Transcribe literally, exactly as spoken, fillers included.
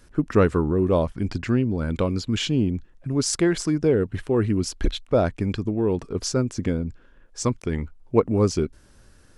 Hoopdriver rode off into dreamland on his machine and was scarcely there before he was pitched back into the world of sense again. Something, what was it?